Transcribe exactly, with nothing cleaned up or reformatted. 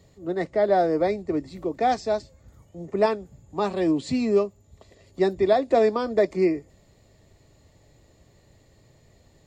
una escala de veinte, veinticinco casas, un plan más reducido, y ante la alta demanda que